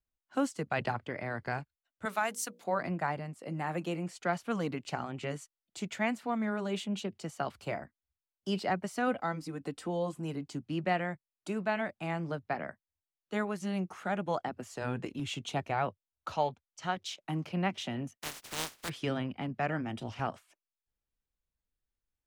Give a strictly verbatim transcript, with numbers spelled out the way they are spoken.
hosted by Doctor Erica, provides support and guidance in navigating stress-related challenges to transform your relationship to self-care. Each episode arms you with the tools needed to be better, do better, and live better. There was an incredible episode that you should check out called Touch and Connections for Healing and Better Mental Health.